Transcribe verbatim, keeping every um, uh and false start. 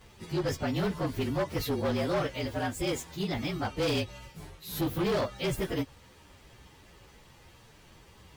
El club español confirmó que su goleador, el francés Kylian Mbappé, sufrió este